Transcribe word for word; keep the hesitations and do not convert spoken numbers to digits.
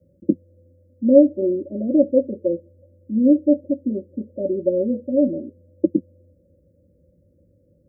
Moseley and other physicists used this technique to study various elements.